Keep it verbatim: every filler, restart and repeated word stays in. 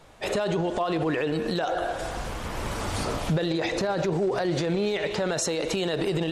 يحتاجه طالب العلم؟ لا، بل يحتاجه الجميع كما سيأتينا بإذن الله.